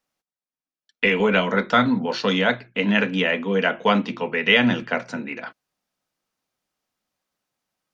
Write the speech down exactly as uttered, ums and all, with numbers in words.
Egoera horretan, bosoiak energia-egoera kuantiko berean elkartzen dira.